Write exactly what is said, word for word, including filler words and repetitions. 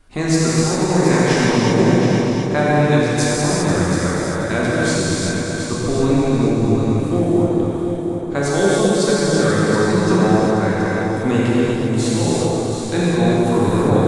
Hence the primary action of the wall, having as its primary effect adverse the pulling and pulling forward, has also secondary or incidental effect of making it move slower, then going further